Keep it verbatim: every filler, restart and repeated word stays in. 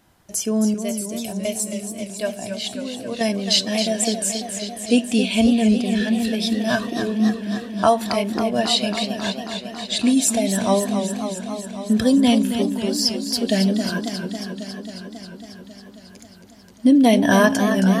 Setz dich am besten entweder auf einen Stuhl oder in den Schneidersitz. Leg die Hände mit den Handflächen nach oben auf deinen Oberschenkel ab. Schließ deine Augen und bring deinen Fokus zu deinem Atem. Nimm deinen Atem einmal